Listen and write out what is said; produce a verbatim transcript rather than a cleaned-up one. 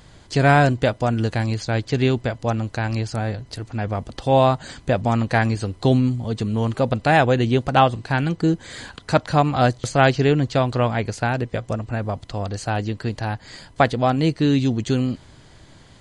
ច្រើនពាក់ព័ន្ធលើការងារស្រាវជ្រាវពាក់ព័ន្ធនឹងការងារស្រាវជ្រាវផ្នែកវប្បធម៌ពាក់ព័ន្ធនឹងការងារសង្គមមួយចំនួនក៏ប៉ុន្តែអ្វីដែលយើងផ្ដោតសំខាន់ហ្នឹងគឺខិតខំស្រាវជ្រាវនិងចងក្រងឯកសារដែលពាក់ព័ន្ធនឹងផ្នែកវប្បធម៌ដោយសារយើងឃើញថាបច្ចុប្បន្ននេះគឺយុវជន